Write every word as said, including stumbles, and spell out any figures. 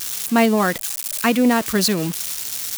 My lord, I do not presume.